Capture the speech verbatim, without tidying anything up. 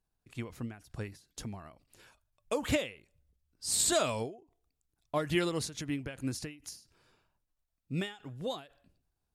pick you up from Matt's place tomorrow. Okay, so our dear little sister being back in the States, Matt, what